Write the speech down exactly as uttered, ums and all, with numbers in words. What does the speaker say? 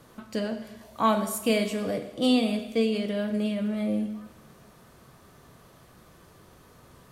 on the schedule at any theater near me.